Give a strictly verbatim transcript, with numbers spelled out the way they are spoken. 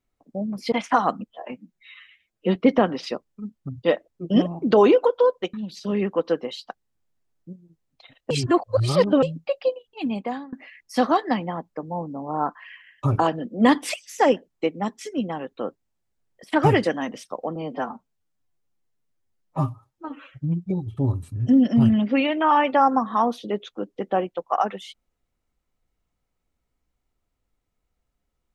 面白いさ、みたいに言ってたんですよ。で、んどういうことって、うん、そういうことでした。うん、私、どこしら個人的にね、値段下がんないなと思うのは、はい、あの、夏野菜って夏になると下がるじゃないですか、はい、お値段。あ、まあ、そうなんですね。うんうん、はい、冬の間はまあハウスで作ってたりとかあるし、